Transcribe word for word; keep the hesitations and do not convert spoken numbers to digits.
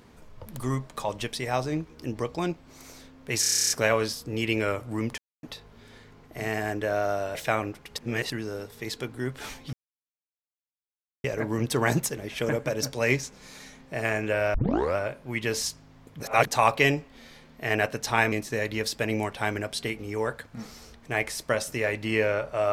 group called Gypsy Housing in Brooklyn. Basically, I was needing a room to rent, and uh, I found Tim through the Facebook group. He had a room to rent, and I showed up at his place, and uh, uh, we just got talking. And at the time, into the idea of spending more time in upstate New York, and I expressed the idea of